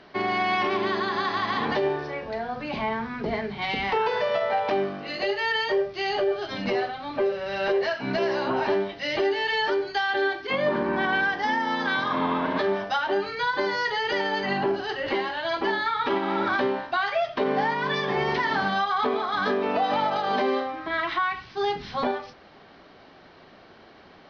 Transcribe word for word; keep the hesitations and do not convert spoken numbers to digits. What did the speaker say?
She will be hand in hand.